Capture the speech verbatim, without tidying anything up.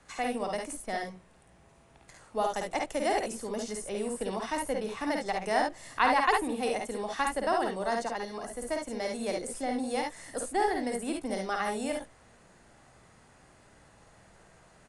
حي وباكستان. وقد أكد رئيس مجلس أيوف المحاسبي حمد العقاب على عزم هيئة المحاسبة والمراجعة على المؤسسات المالية الإسلامية إصدار المزيد من المعايير